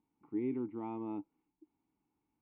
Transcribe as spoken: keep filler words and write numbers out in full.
creator drama,